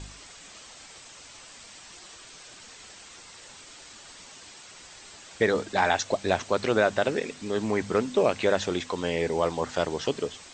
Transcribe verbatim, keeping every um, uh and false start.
Pero a las, cua- las cuatro de la tarde no es muy pronto. ¿A qué hora soléis comer o almorzar vosotros?